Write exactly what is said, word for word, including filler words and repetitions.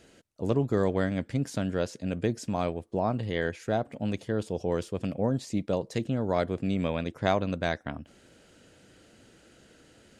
A little girl wearing a pink sundress and a big smile with blonde hair strapped on the carousel horse with an orange seatbelt taking a ride with Nemo and the crowd in the background.